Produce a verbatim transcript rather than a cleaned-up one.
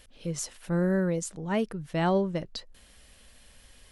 His fur is like velvet.